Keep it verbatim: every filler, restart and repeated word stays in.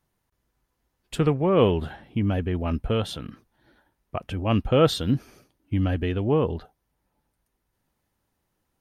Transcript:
To the world you may be one person, but to one person you may be the world.